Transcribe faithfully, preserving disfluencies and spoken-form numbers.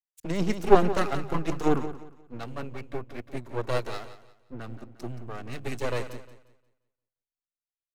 ಸ್ನೇಹಿತರು ಅಂತ ಅನ್ಕೊಂಡಿದ್ದವರು ನಮ್ಮನ್ ಬಿಟ್ಟು ಟ್ರಿಪ್ಪಿಗೆ ಹೋದಾಗ ನಮ್ಗೆ ತುಂಬಾನೇ ಬೇಜಾರಾಯ್ತು.